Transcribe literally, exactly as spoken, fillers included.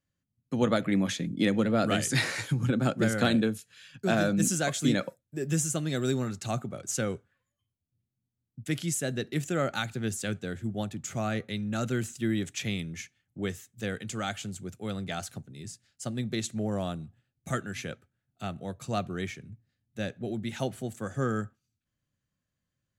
But what about greenwashing? You know, what about right. this? what about this right, right, kind right. of? Um, this is actually, you know, this is something I really wanted to talk about. So, Vicky said that if there are activists out there who want to try another theory of change with their interactions with oil and gas companies, something based more on partnership um, or collaboration, that what would be helpful for her